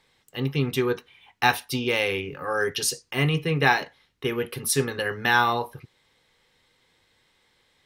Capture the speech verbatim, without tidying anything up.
anything to do with F D A or just anything that they would consume in their mouth.